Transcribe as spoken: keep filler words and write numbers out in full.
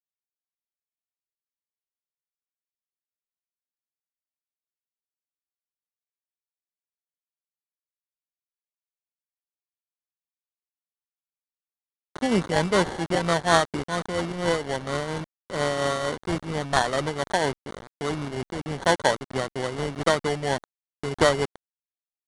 空闲的时间的话，比方说，因为我们呃最近买了那个 house， 所以最近烧烤是比较多，因为一到周末就在